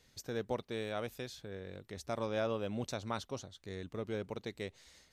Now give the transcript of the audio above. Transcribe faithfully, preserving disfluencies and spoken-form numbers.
Este deporte a veces eh, que está rodeado de muchas más cosas que el propio deporte, que